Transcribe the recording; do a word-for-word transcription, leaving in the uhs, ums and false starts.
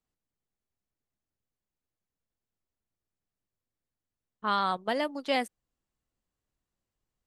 हाँ मतलब मुझे